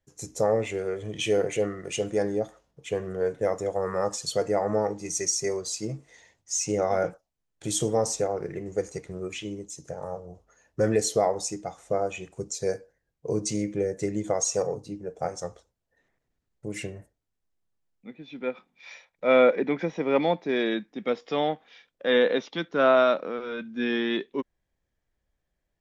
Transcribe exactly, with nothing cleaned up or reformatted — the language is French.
De temps, je, je- j'aime, j'aime bien lire. J'aime lire des romans, que ce soit des romans ou des essais aussi, sur, euh, plus souvent sur les nouvelles technologies, et cetera. Ou même les soirs aussi, parfois, j'écoute euh, Audible, des livres anciens Audible, par exemple. Ou je... Ok, super. Euh, et donc ça, c'est vraiment tes, tes passe-temps. Et est-ce que tu as des